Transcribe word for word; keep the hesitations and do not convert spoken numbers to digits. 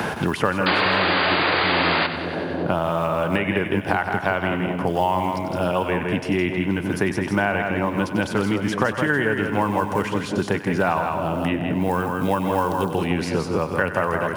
we're starting to understand the uh, negative impact of having prolonged uh, elevated P T H, even if it's asymptomatic and you don't necessarily meet these criteria. There's more and more pushes to take these out. Um, more, more and more liberal use of uh, parathyroid